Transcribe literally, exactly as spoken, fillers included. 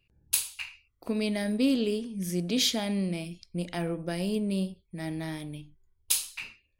kumi na mbili zidisha nne ni arobaini na nane.